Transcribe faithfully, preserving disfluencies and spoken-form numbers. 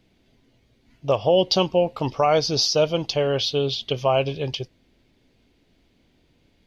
The whole temple comprises seven terraces divided into